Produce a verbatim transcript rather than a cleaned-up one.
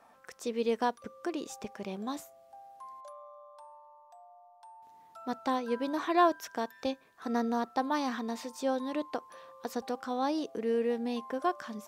唇がぷっくりしてくれます。また指の腹を使って鼻の頭や鼻筋を塗るとあざと可愛いうるうるメイクが完成